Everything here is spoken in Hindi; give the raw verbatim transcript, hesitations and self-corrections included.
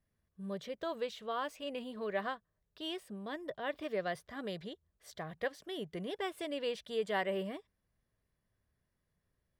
मुझे तो विश्वास ही नहीं हो रहा कि इस मंद अर्थव्यवस्था में भी स्टार्टअप्स में इतने पैसे निवेश किए जा रहे हैं।